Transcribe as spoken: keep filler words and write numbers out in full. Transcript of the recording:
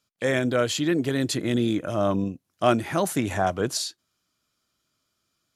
and uh, she didn't get into any um, unhealthy habits.